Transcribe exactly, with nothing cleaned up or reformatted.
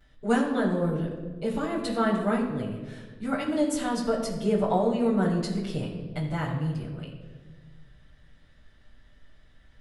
Well, my lord, if I have divined rightly, your eminence has but to give all your money to the king, and that immediately.